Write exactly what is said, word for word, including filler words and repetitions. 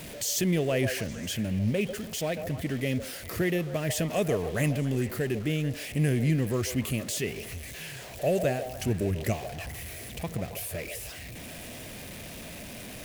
simulations in a Matrix-like computer game created by some other randomly created being in a universe we can't see. All that to avoid God. Talk about faith.